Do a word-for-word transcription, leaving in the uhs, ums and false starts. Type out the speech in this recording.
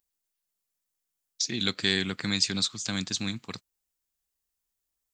Sí, lo que, lo que mencionas justamente es muy importante.